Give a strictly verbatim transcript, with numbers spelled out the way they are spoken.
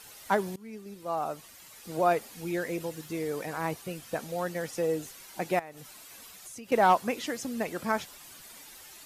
I really love what we are able to do. And I think that more nurses, again, seek it out. Make sure it's something that you're passionate